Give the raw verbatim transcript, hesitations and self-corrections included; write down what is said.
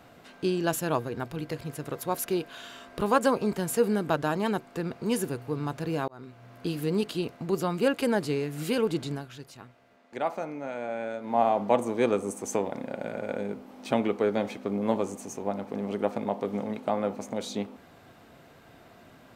i Laserowej na Politechnice Wrocławskiej prowadzą intensywne badania nad tym niezwykłym materiałem. Ich wyniki budzą wielkie nadzieje w wielu dziedzinach życia. Grafen ma bardzo wiele zastosowań. Ciągle pojawiają się pewne nowe zastosowania, ponieważ grafen ma pewne unikalne własności